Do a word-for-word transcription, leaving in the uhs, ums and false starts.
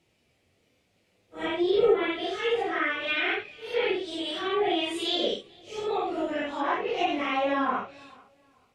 วันนี้หนูมันไม่ค่อยสบายนะให้มันไปกินในห้องเรียนสิชั่วโมงดูเป็นคอร์สไม่เป็นไรหรอก